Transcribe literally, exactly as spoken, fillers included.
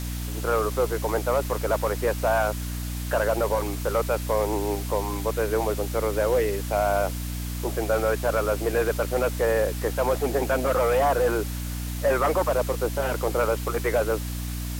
el central europeo que comentabas, porque la policía está cargando con pelotas, con, con botes de humo y con chorros de agua y está intentando echar a las miles de personas que, que estamos intentando rodear el, el banco para protestar contra las políticas del